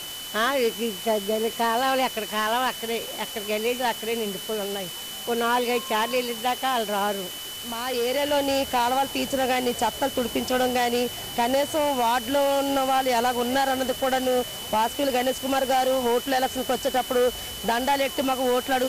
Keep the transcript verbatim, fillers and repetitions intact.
కాలువలు ఎక్కడ కాలువ అక్కడే ఎక్కడ గలీజులు అక్కడే నిండిపోయి ఉన్నాయి. ఓ నాలుగైదు సార్లు వెళ్ళిద్దాకా వాళ్ళు రారు. మా ఏరియాలోని కాలువలు తీర్చడం కానీ, చెత్తలు తుడిపించడం కానీ, కనీసం వార్డులో ఉన్న వాళ్ళు ఎలాగ ఉన్నారన్నది కూడాను వాసుపల్లి గణేష్ కుమార్ గారు ఓట్లు ఎలక్షన్కి వచ్చేటప్పుడు దండాలు ఎట్టి మాకు ఓట్లు అడుగు